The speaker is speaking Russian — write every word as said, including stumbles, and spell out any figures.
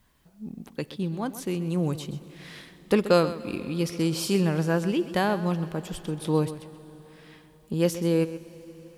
какие эмоции не очень. Только если сильно разозлить, да, можно почувствовать злость. Если